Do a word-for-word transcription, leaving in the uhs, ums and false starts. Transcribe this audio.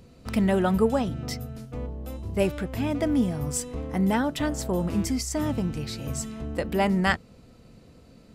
can no longer wait. They've prepared the meals and now transform into serving dishes that blend that